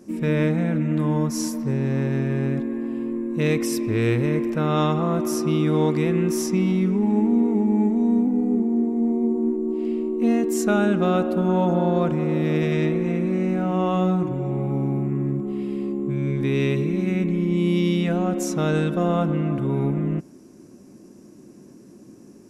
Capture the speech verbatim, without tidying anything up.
Fer noster expectatio gentium et Salvatore aurum veniat salvandum.